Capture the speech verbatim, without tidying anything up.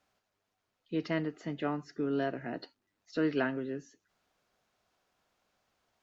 He attended Saint John's School Leatherhead, studied languages.